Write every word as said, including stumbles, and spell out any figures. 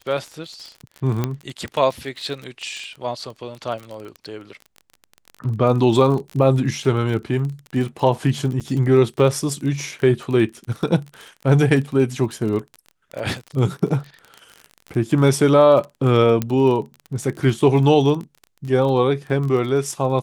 Ghostbusters, Hı hı. iki Pulp Fiction, üç Once Upon a Time in Hollywood diyebilirim. Ben de o zaman ben de üçlememi yapayım. bir Pulp Fiction, iki Inglourious Basterds, üç Hateful Eight. Ben de Hateful Eight'i çok seviyorum. Evet. Peki mesela e, bu mesela Christopher Nolan genel olarak hem böyle sanat